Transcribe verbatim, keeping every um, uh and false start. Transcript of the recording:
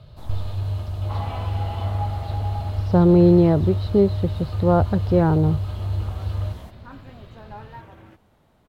Самые необычные существа океана.